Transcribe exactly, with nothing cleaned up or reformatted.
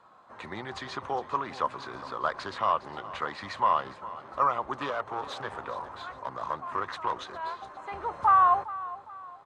Community support police officers Alexis Harden and Tracy Smythe are out with the airport sniffer dogs on the hunt for explosives. Single file.